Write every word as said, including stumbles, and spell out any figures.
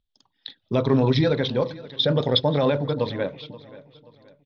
La cronologia d'aquest lloc sembla correspondre a l'època dels ibers.